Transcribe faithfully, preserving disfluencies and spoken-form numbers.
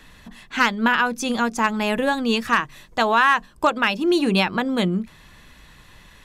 หันมาเอาจริงเอาจังในเรื่องนี้ค่ะแต่ว่ากฎหมายที่มีอยู่เนี่ยมันเหมือน